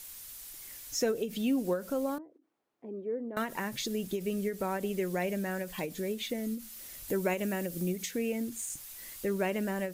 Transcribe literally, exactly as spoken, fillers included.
So if you work a lot and you're not actually giving your body the right amount of hydration, the right amount of nutrients, the right amount of